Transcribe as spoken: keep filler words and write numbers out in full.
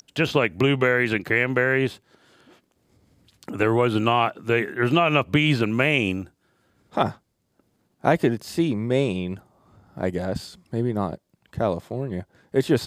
just like blueberries and cranberries, there was not they, there's not enough bees in Maine. Huh. I could see Maine, I guess. Maybe not California. It's just